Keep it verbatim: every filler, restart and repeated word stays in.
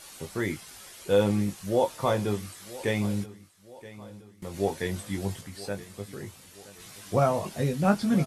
for free. Um, what kind of game, what game, what games do you want to be sent for free? Well, I, not too many